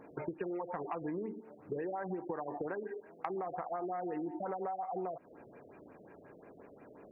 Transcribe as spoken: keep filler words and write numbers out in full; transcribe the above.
cikin watan azumi da yahe kurakurai Allah ta'ala ya yi falala Allah